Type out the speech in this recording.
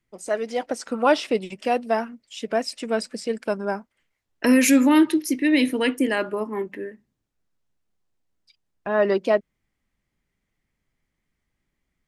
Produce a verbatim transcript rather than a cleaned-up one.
Ça veut dire parce que moi, je fais du Canva. Je sais pas si tu vois ce que c'est le Canva. Euh, je vois un tout petit peu, mais il faudrait que tu élabores un peu. Euh, le Canva,